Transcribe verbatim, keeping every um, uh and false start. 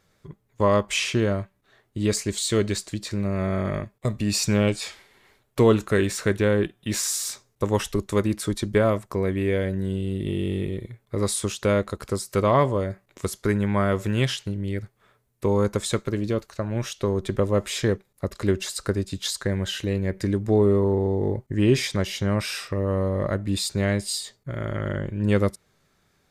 вообще, если все действительно объяснять только исходя из того, что творится у тебя в голове, а не рассуждая как-то здраво, воспринимая внешний мир, то это все приведет к тому, что у тебя вообще отключится критическое мышление. Ты любую вещь начнешь э, объяснять э, не